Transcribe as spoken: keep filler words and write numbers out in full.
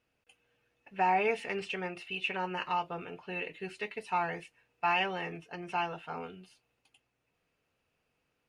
Various instruments featured on the album include acoustic guitars, violins, and xylophones.